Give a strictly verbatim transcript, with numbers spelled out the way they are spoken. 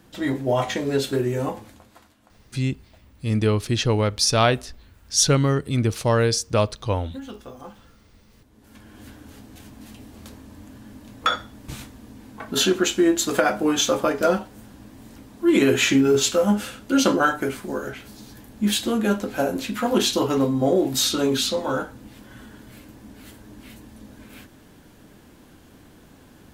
to be watching this video. In the official website, summer in the forest dot com. Here's a thought. The super speeds, the fat boys, stuff like that. Reissue this stuff. There's a market for it. You've still got the patents. You probably still have the molds sitting somewhere.